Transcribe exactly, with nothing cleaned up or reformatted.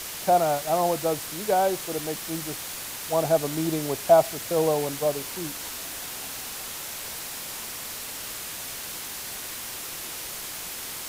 kind of, I don't know what it does for you guys, but it makes me just want to have a meeting with Pastor Pillow and Brother Feet.